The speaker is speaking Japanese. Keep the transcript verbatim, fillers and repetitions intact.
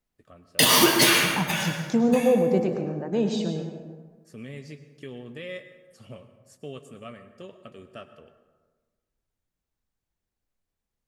て感じだったんで。あ、実況の方も出てくるんだね、一緒に。そう名実況でそのスポーツの場面とあと歌と